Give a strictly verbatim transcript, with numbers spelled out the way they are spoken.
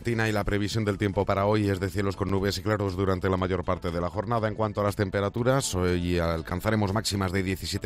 Y la previsión del tiempo para hoy es de cielos con nubes y claros durante la mayor parte de la jornada. En cuanto a las temperaturas, hoy alcanzaremos máximas de diecisiete